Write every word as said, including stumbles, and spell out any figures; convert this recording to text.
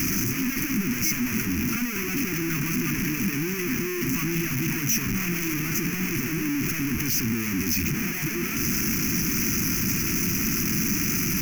dai seama că nu. Care e relația dumneavoastră de prietenie cu familia Bicolcior? Am mai relație, am mai comunicat de peste doi ani de zile.